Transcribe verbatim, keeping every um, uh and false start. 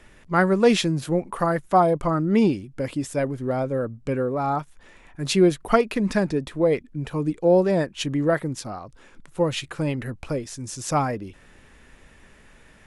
"My relations won't cry fie upon me," Becky said with rather a bitter laugh, and she was quite contented to wait until the old aunt should be reconciled before she claimed her place in society.